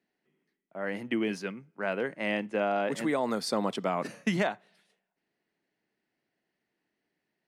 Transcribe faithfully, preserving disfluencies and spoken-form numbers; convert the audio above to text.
or Hinduism rather, and uh, which and, we all know so much about. Yeah.